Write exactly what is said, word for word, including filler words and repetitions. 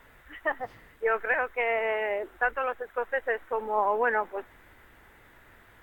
Yo creo que tanto los escoceses como, bueno, pues